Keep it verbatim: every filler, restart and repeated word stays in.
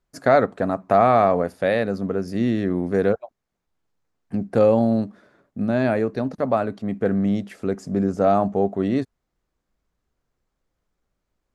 caro, porque é Natal, é férias no Brasil, verão. Então, né, aí eu tenho um trabalho que me permite flexibilizar um pouco isso.